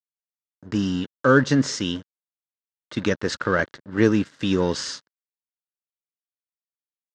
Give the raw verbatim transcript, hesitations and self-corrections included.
the urgency to get this correct really feels